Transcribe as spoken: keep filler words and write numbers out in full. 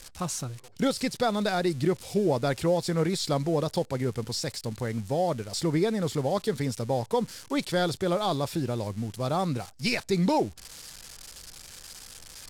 Passar. Ruskigt spännande är det i grupp H där Kroatien och Ryssland båda toppar gruppen på sexton poäng vardera. Slovenien och Slovakien finns där bakom och ikväll spelar alla fyra lag mot varandra. Getingbo!